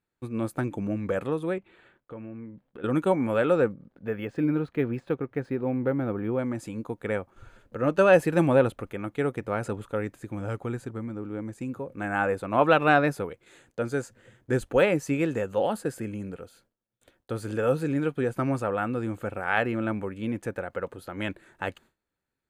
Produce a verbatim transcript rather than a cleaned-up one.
no es tan común verlos, güey. Como un, el único modelo de, de diez cilindros que he visto creo que ha sido un B M W M cinco, creo. Pero no te voy a decir de modelos porque no quiero que te vayas a buscar ahorita así como, ¿cuál es el B M W M cinco? No, nada de eso, no voy a hablar nada de eso, güey. Entonces, después sigue el de doce cilindros. Entonces, el de doce cilindros, pues ya estamos hablando de un Ferrari, un Lamborghini, etcétera. Pero pues también, aquí